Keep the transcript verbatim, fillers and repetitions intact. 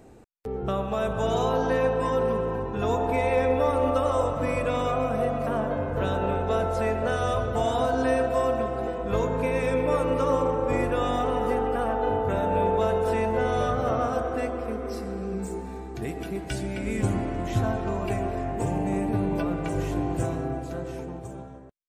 আমায় বলে বলু লোকে মন্দ বিরহে তার প্রাণ বাঁচে না, বলে বলু লোকে মন্দ বিরহে তার প্রাণ বাঁচে না। দেখেছি দেখেছি সাগরে